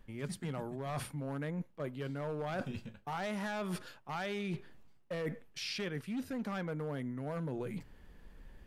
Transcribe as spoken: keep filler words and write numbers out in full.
It's been a rough morning, but you know what? Yeah. I have, I, uh, shit, if you think I'm annoying normally,